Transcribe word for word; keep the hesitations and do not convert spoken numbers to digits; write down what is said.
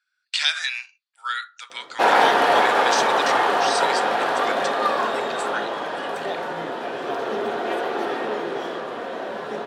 Kevin wrote the book on Mission of the Travelers, so he's